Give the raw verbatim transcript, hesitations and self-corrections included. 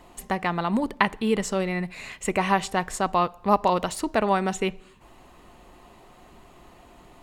tägäämällä mut at Iida Soininen sekä hashtag vapauta supervoimasi.